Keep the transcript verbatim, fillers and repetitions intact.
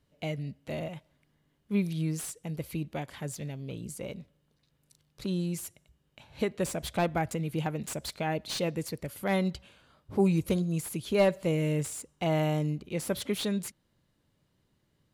and the reviews and the feedback has been amazing. Please hit the subscribe button if you haven't subscribed. Share this with a friend who you think needs to hear this, and your subscriptions